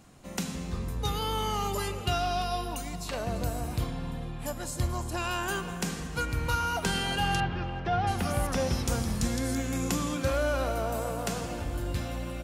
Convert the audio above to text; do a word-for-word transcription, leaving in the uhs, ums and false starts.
More we know each other, every single time, the more that I discover it's my new love.